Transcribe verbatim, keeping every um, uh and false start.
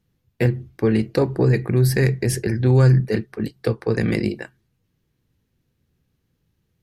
El politopo de cruce es el dual del politopo de medida.